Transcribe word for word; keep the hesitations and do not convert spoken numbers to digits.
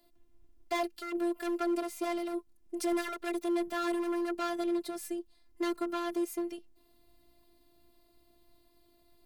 Turkey భూకంపం దృశ్యాలలో జనాలు పడుతున్న దారుణమైన బాధలను చూసి నాకు బాధేసింది.